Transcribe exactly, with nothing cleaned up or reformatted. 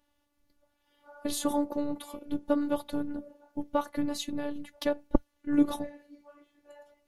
Elle se rencontre de Pemberton au parc national du Cap Le Grand.